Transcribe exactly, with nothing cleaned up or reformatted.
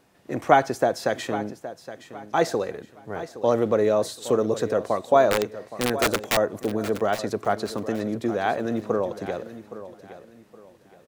and practice that section, practice that section isolated, right. while everybody else sort of looks at their part quietly. And if there's a part, if the winds or brass needs to practice something, then you do that, and then you put it all together.